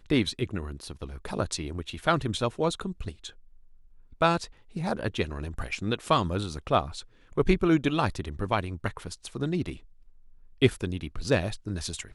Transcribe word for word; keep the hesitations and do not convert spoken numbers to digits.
Dave's ignorance of the locality in which he found himself was complete. But he had a general impression that farmers, as a class, were people who delighted in providing breakfasts for the needy. If the needy possessed the necessary